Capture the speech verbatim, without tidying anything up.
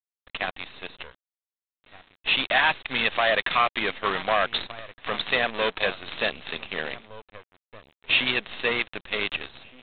Kathy's sister. She asked me if I had a copy of her remarks from Sam Lopez's sentencing hearing. She had saved the pages.